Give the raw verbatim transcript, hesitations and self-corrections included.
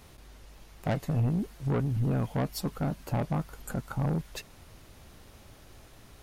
Weiterhin wurden hier Rohrzucker, Tabak, Kakao, Tee